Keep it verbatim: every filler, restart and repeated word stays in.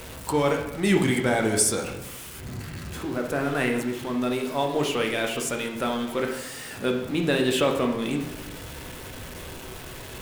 Akkor mi ugrik be először? Hú, hát talán nehéz mit mondani. A mosolygásra szerintem, amikor minden egyes alkalommal